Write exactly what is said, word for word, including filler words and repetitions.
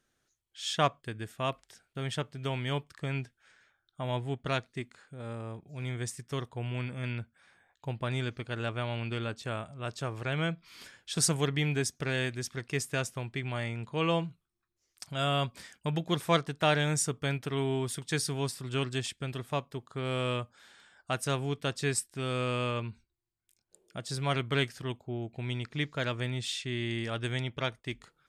șapte, de fapt, două mii șapte două mii opt, când am avut practic un investitor comun în companiile pe care le aveam amândoi la acea, la acea vreme și o să vorbim despre, despre chestia asta un pic mai încolo. Uh, mă bucur foarte tare însă pentru succesul vostru, George, și pentru faptul că ați avut acest, uh, acest mare breakthrough cu, cu Miniclip, care a venit și a devenit practic